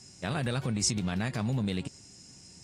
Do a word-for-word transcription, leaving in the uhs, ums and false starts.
Ideal adalah kondisi di mana kamu memiliki